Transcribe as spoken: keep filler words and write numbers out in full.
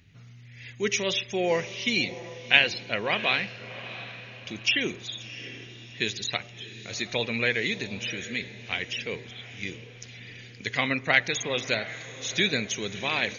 which was for he, as a rabbi, to choose his disciples. As he told them later, you didn't choose me, I chose you. The common practice was that students would vie